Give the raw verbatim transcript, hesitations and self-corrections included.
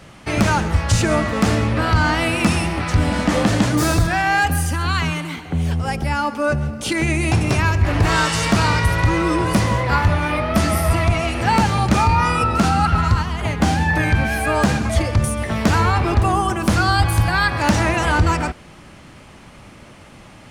Like Albert King at the Matchbox Blues, I like to sing, oh, break your heart, baby, for the kicks. I'm a bona fide slacker, and I like a